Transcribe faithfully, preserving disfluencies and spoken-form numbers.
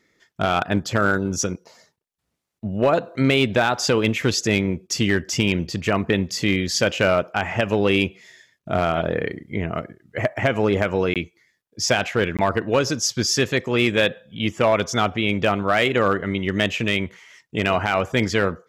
uh, and turns. And what made that so interesting to your team to jump into such a, a heavily, uh, you know, he- heavily, heavily saturated market? Was it specifically that you thought it's not being done right? Or, I mean, you're mentioning, you know, how things are